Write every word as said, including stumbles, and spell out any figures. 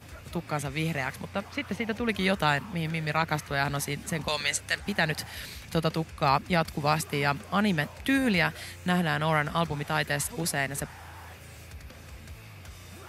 tukkansa vihreäksi, mutta sitten siitä tulikin jotain, mihin Mimmi rakastui ja hän on sen koommin sitten pitänyt tuota tukkaa jatkuvasti. Ja anime-tyyliä nähdään Ouran albumitaiteessa usein ja se